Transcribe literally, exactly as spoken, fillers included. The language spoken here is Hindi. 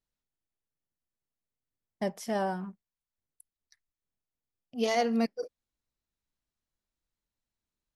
अच्छा। यार मेरे को